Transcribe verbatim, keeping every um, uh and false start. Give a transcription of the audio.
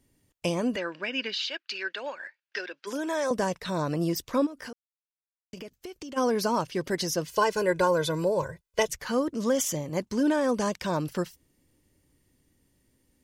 And they're ready to ship to your door. Go to Blue Nile dot com and use promo code to get fifty dollars off your purchase of five hundred dollars or more. That's code LISTEN at Blue Nile dot com for